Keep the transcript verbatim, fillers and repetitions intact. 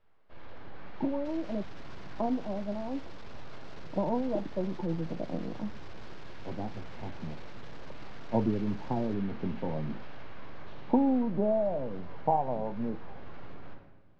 annoying and it's unorganized. It only read thirty pages of it anyway. Well, that was passionate, albeit entirely misinformed. Who dares follow Miss